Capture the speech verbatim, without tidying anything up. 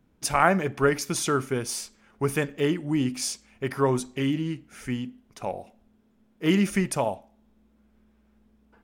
Time it breaks the surface, within eight weeks, it grows eighty feet tall. eighty feet tall.